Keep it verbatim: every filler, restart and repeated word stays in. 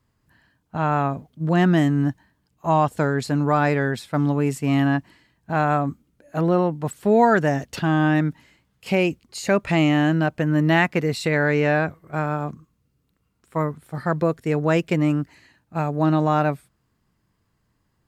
uh, women authors and writers from Louisiana. Uh, a little before that time, Kate Chopin up in the Natchitoches area uh, for for her book, The Awakening, uh, won a lot of